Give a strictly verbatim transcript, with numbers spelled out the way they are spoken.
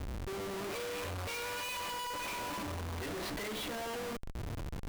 In the station.